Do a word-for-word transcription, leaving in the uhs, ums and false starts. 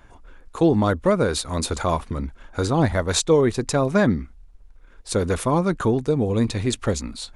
"Call my brothers," answered Halfman, "as I have a story to tell them." So the father called them all into his presence.